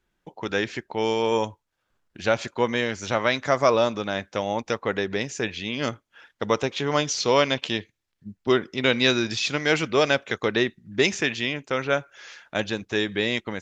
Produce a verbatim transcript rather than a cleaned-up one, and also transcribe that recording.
pouco, daí ficou, já ficou meio, já vai encavalando, né? Então ontem eu acordei bem cedinho, acabou até que tive uma insônia que, por ironia do destino, me ajudou, né? Porque eu acordei bem cedinho, então já adiantei bem,